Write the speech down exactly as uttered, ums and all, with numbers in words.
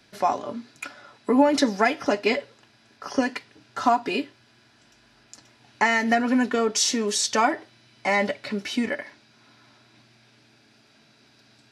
follow. We're going to right click it, click copy, and then we're going to go to start and computer.